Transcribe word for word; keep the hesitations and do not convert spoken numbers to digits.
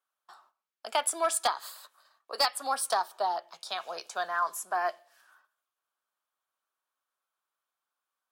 I got some more stuff. We got some more stuff that I can't wait to announce, but